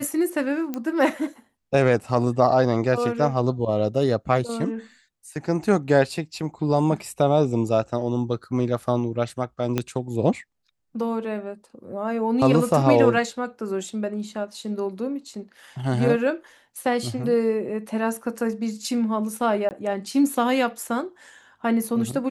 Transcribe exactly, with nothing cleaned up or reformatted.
Senin sebebi bu değil mi? Evet, halıda aynen, gerçekten Doğru. halı bu arada yapay çim. Doğru. Sıkıntı yok. Gerçek çim kullanmak istemezdim zaten. Onun bakımıyla falan uğraşmak bence çok zor. Doğru evet. Ay onun Halı saha yalıtımıyla ol. uğraşmak da zor. Şimdi ben inşaat işinde olduğum için Hı hı, biliyorum. Sen hı şimdi hı, e, teras kata bir çim halı saha ya- yani çim saha yapsan hani hı hı. sonuçta bu